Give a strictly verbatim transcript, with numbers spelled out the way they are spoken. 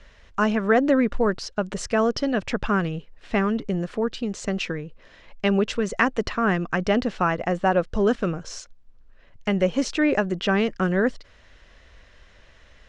I have read the reports of the skeleton of Trapani, found in the fourteenth century, and which was at the time identified as that of Polyphemus, and the history of the giant unearthed